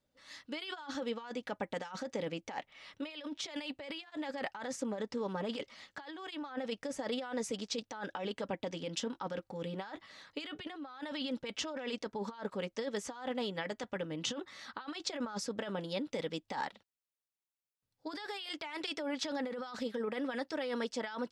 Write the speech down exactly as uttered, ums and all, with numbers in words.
விரிவாக விவாதிக்கப்பட்டதாக தெரிவித்தார். மேலும் சென்னை பெரியார் நகர் அரசு மருத்துவமனையில் கல்லூரி மாணவிக்கு சரியான சிகிச்சை தான் அளிக்கப்பட்டது என்றும் அவர் கூறினார். இருப்பினும் மாணவியின் பெற்றோர் அளித்த புகார் குறித்து விசாரணை நடத்தப்படும் என்றும் அமைச்சர் மா சுப்பிரமணியன் தெரிவித்தார். உதகையில் டான்டி தொழிற்சங்க நிர்வாகிகளுடன் வனத்துறை அமைச்சர் ராம